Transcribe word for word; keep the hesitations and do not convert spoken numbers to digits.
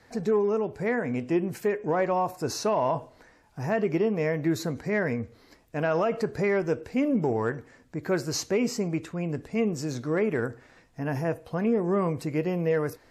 To do a little paring. It didn't fit right off the saw. I had to get in there and do some paring. And I like to pare the pin board because the spacing between the pins is greater and I have plenty of room to get in there with